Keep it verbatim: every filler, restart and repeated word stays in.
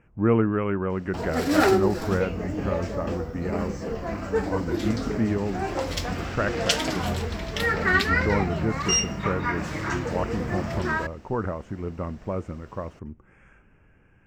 Really, really, really good guy. Got to know Fred because I would be out on the east field, the track practice, and we go in the district, and Fred was walking home from the courthouse. He lived on Pleasant across from